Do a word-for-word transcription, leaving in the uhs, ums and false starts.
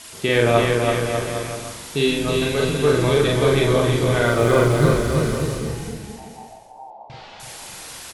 Piera, y no tengo ese tipo de tiempo amigo, amigo, me agarró.